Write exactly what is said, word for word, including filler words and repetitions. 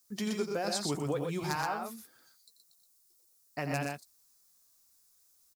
do the best with what you have, and that's